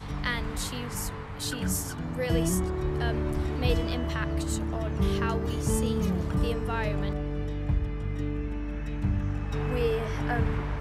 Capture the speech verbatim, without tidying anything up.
and she's she's really um, made an impact on how we see the environment. We're um,